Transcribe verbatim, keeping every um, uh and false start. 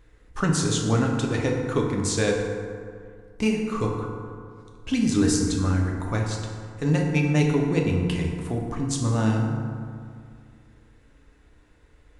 Princess went up to the head cook and said, "Dear cook, please listen to my request and let me make a wedding cake for Prince Milan."